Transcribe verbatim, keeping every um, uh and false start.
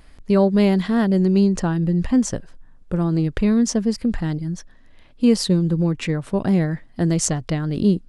The old man had in the meantime been pensive, but on the appearance of his companions, he assumed a more cheerful air, and they sat down to eat.